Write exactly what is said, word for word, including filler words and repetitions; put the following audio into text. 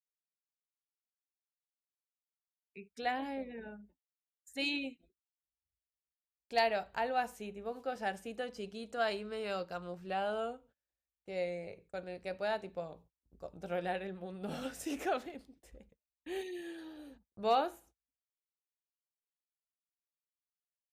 Claro, sí, claro, algo así, tipo un collarcito chiquito ahí medio camuflado que con el que pueda tipo controlar el mundo, básicamente. ¿Vos?